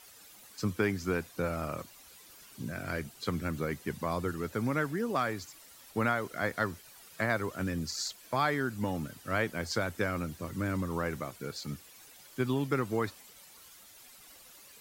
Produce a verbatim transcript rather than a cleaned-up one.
some things that uh, I sometimes I get bothered with. And when I realized, when I, I, I had an inspired moment, right? I sat down and thought, man, I'm going to write about this. And did a little bit of voice